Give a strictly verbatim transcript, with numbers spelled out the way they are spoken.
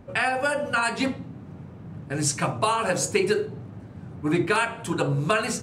Whatever Najib and his cabal have stated with regard to the money's